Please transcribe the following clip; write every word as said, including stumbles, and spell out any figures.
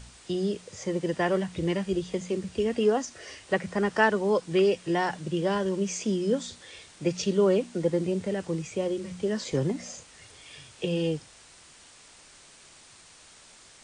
y se decretaron las primeras diligencias investigativas, las que están a cargo de la Brigada de Homicidios de Chiloé, dependiente de la Policía de Investigaciones. Eh,